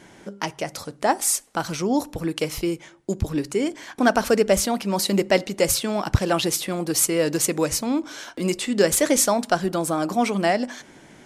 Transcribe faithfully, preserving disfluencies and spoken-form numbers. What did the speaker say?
à quatre tasses par jour pour le café ou pour le thé. On a parfois des patients qui mentionnent des palpitations après l'ingestion de ces, de ces boissons. Une étude assez récente parue dans un grand journal